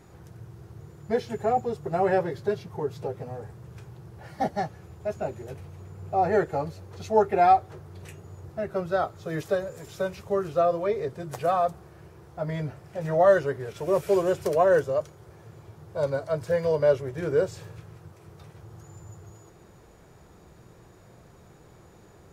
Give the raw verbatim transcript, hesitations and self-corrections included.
Mission accomplished, but now we have an extension cord stuck in our... That's not good. Uh, here it comes. Just work it out, and it comes out. So your extension cord is out of the way. It did the job. I mean, and your wires are here. So we're going to pull the rest of the wires up and uh, untangle them as we do this.